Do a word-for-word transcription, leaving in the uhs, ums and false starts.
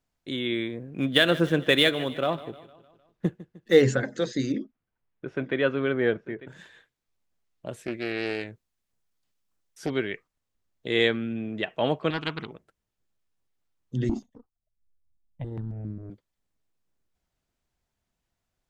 Y ya no se sentiría como un trabajo. Exacto, sí. Se sentiría súper divertido. Así que, súper bien. Em, ya, vamos con otra pregunta. Listo. Em,